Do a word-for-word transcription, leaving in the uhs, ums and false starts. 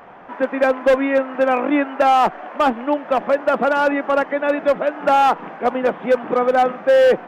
Tirando bien de la rienda, más nunca ofendas a nadie para que nadie te ofenda. Camina siempre adelante.